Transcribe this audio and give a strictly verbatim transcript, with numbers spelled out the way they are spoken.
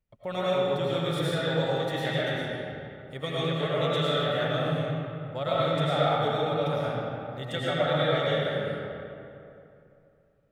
ଆପଣ ଉଦ୍ୟୋଗ ବିଷୟରେ ବହୁ କିଛି ଜାଣିଛନ୍ତି ଏବଂ କେବଳ ନିଜର ଜ୍ଞାନ ନୁହେଁ ବରଂ ନିଜର ଆବେଗକୁ ମଧ୍ୟ ନିଜ କାମରେ ଲଗାଇପାରିବେ।